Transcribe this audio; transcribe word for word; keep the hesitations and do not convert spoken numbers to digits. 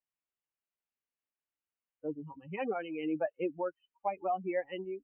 Doesn't help my handwriting any, but it works quite well here. And you